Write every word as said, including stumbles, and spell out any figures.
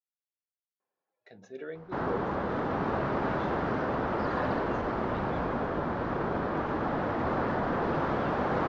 Considering the growth